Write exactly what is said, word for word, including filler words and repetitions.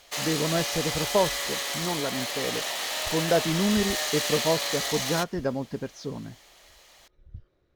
Devono essere proposte, non lamentele, con dati numeri e proposte appoggiate da molte persone.